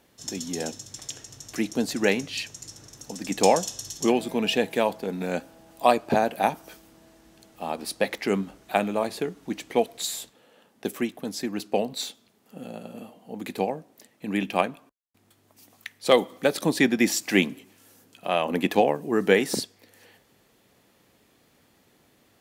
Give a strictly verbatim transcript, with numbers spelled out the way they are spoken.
the uh, frequency range of the guitar. We're also going to check out an uh, iPad app, uh, the Spectrum Analyzer, which plots the frequency response uh, of a guitar in real time. So let's consider this string uh, on a guitar or a bass.